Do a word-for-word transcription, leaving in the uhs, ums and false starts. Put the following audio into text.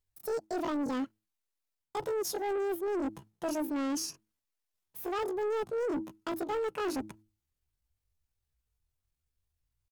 и вранья. Это ничего не изменит, ты же знаешь. Свадьбу не отменят, а тебя накажут.